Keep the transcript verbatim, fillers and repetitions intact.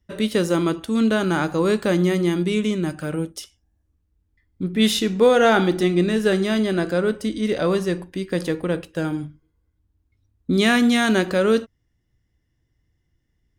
picha za matunda na akaweka nyanya mbili na karoti. Mpishi bora ametengeneza nyanya na karoti ili aweze kupika chakula kitamu. Nyanya na karoti